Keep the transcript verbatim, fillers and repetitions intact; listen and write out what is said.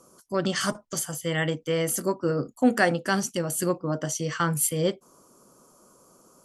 そこにハッとさせられて、すごく、今回に関してはすごく私反省